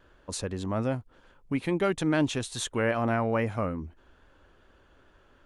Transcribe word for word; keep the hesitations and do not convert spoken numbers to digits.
said his mother. "We can go to Manchester Square on our way home."